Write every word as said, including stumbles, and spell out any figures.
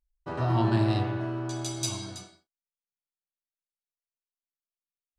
아멘.